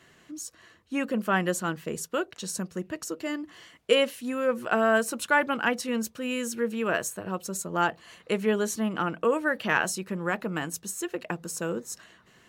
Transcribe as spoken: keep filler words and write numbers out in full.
You can find us on Facebook, just simply Pixelkin. If you have uh, subscribed on iTunes, please review us. That helps us a lot. If you're listening on Overcast, you can recommend specific episodes.